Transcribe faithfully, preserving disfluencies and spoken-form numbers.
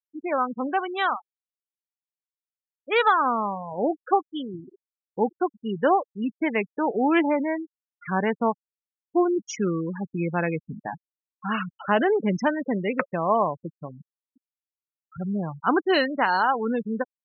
이태왕 정답은요. 일 번 옥토끼. 옥토끼도 이태백도 올해는 달에서 혼추하시길 바라겠습니다. 아, 달은 괜찮을 텐데, 그쵸? 그쵸. 그렇네요. 아무튼, 자, 오늘 정답